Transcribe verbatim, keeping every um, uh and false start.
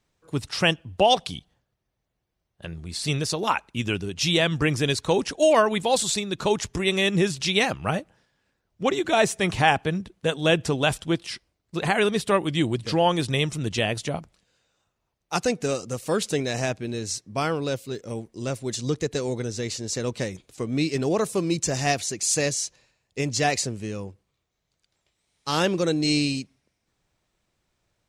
with Trent Baalke. And we've seen this a lot. Either the G M brings in his coach, or we've also seen the coach bring in his G M, right? What do you guys think happened that led to Leftwich? Harry, let me start with you. Withdrawing his name from the Jags job? I think the the first thing that happened is Byron Leftwich, uh, Leftwich looked at the organization and said, okay, for me, in order for me to have success in Jacksonville, I'm going to need